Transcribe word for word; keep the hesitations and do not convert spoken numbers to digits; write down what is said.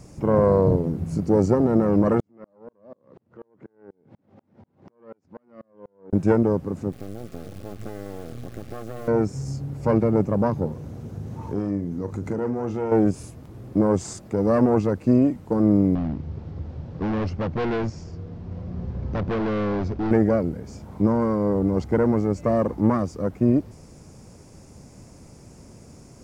Nuestra situación en el marismo ahora, creo que toda España lo entiendo perfectamente, porque lo que pasa es falta de trabajo y lo que queremos es nos quedamos aquí con unos papeles, papeles legales, no nos queremos estar más aquí.